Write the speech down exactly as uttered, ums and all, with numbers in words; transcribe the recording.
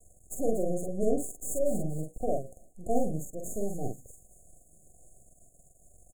till there is a roast salmon with pork, garnish with salmon.